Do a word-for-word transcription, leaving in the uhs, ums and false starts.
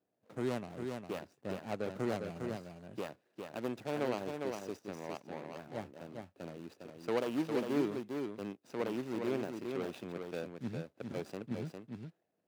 Koreanized. Koreanized. Yes, yeah, yeah, other Koreanized. Koreanized. Yeah, yeah. I've internalized, internalized the system a lot more now yeah, than, yeah. than I used to. So what I usually so what do, I usually do, and so what I usually do in that situation with the with the, the person, mm-hmm, mm-hmm.